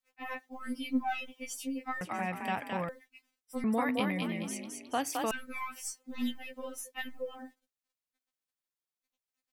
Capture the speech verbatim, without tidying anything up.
history archive dot org for more interviews, plus photographs, many labels, and more.